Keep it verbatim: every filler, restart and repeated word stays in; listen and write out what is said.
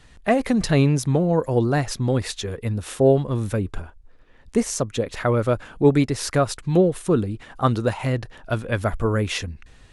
Air contains more or less moisture in the form of vapour. This subject, however, will be discussed more fully under the head of evaporation.